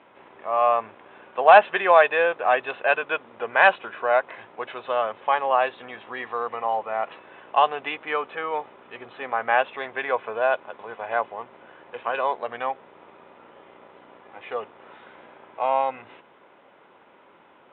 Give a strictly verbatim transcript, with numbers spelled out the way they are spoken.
Um, the last video I did, I just edited the master track, which was uh, finalized and used reverb and all that. On the D P O two, you can see my mastering video for that. I believe I have one. If I don't, let me know. I should. Um,